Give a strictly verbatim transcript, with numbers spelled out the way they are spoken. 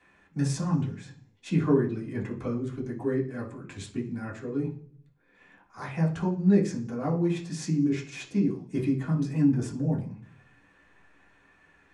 Miss Saunders, she hurriedly interposed with a great effort to speak naturally, I have told Nixon that I wish to see Mister Steele if he comes in this morning.